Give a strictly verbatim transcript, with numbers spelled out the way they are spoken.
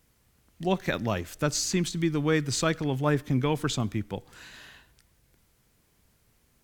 look at life. That seems to be the way the cycle of life can go for some people.